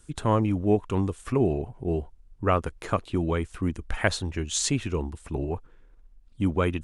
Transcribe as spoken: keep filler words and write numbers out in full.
Every time you walked on the floor, or rather cut your way through the passengers seated on the floor, you waited